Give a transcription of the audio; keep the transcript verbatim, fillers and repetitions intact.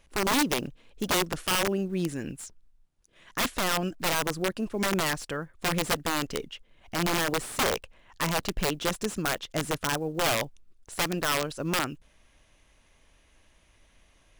For leaving, he gave the following reasons. I found that I was working for my master for his advantage, and when I was sick, I had to pay just as much as if I were well, seven dollars a month.